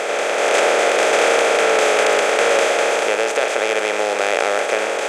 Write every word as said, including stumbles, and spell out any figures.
Yeah, there's definitely going to be more, mate, I reckon.